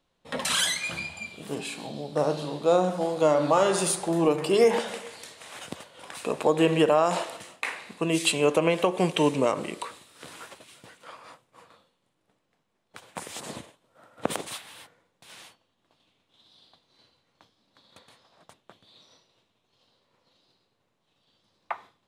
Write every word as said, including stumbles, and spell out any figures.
Deixa eu mudar de lugar, um lugar mais escuro aqui, pra eu poder mirar bonitinho. Eu também tô com tudo, meu amigo.